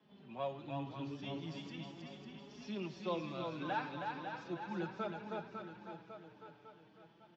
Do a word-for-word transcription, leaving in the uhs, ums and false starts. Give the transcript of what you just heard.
Moi, nous aussi, ici, si nous sommes là, c'est pour le peuple.